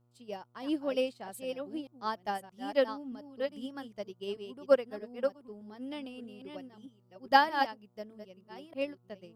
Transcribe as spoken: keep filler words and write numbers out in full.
ಐಹೊಳೆ ಶಾಸನವು ಆತ ಧೀರರು ಮತ್ತು ಧೀಮಂತರಿಗೆ ಉಡುಗೊರೆಗಳು ಇಡುವುದು ಮನ್ನಣೆ ನೀಡುವಲ್ಲಿ ಉದಾರಿಯಾಗಿದ್ದನು ಎಂದು ಹೇಳುತ್ತದೆ.